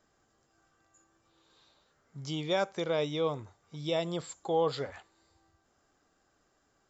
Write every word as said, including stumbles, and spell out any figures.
девятый район я не в коже